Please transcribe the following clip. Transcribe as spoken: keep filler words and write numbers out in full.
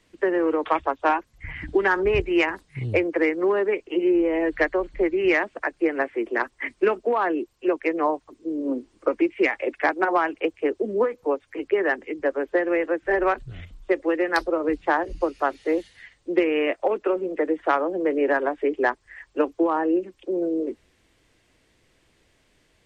de Europa pasar una media mm. entre nueve y eh, catorce días aquí en las islas, lo cual lo que nos mm, propicia el carnaval es que huecos que quedan entre reserva y reserva mm. se pueden aprovechar por parte de otros interesados en venir a las islas, lo cual mm,